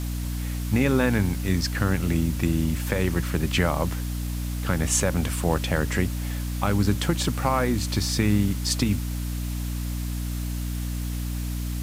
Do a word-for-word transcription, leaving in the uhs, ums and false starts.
Neil Lennon is currently the favourite for the job, kind of seven to four territory. I was a touch surprised to see Steve